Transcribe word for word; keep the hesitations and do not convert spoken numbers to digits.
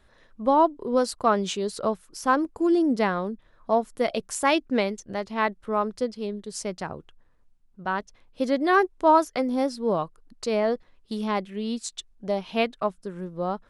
Bob was conscious of some cooling down of the excitement that had prompted him to set out. But he did not pause in his walk till he had reached the head of the river